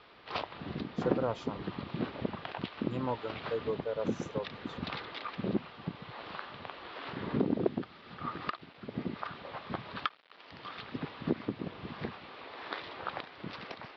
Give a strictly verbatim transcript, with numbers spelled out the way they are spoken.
Przepraszam, nie mogę tego teraz zrobić.